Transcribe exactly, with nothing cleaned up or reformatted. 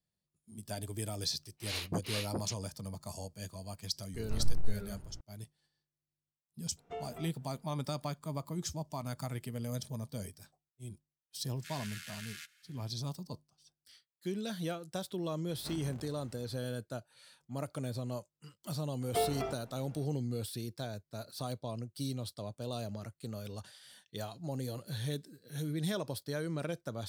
mitään niin virallisesti tiedä. Voi tietää Masolehtonen vaikka H P K, vaikka sitä on julistettu ja niin poispäin. Niin jos liigavalmentajan paikka on vaikka yksi vapaana ja Kari Kivelle on ensi vuonna töitä, niin jos haluat valmentaa, niin silloinhan se saatat ottaa sen. Kyllä, ja tässä tullaan myös siihen tilanteeseen, että Markkanen sanoi sano myös siitä, tai on puhunut myös siitä, että Saipa on kiinnostava pelaajamarkkinoilla, ja moni on he, hyvin helposti ja ymmärrettävästi